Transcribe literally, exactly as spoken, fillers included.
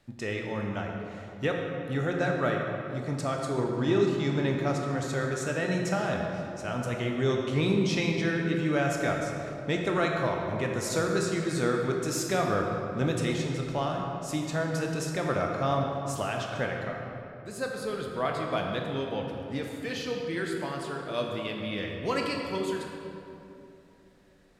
day or night. Yep, you heard that right. You can talk to a real human in customer service at any time. Sounds like a real game changer if you ask us. Make the right call and get the service you deserve with Discover. Limitations apply. See terms at discover.com slash credit card. This episode is brought to you by Michelob Ultra, the official beer sponsor of the N B A. Want to get closer to...